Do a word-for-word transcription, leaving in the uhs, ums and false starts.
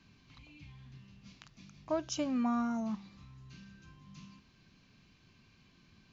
очень мало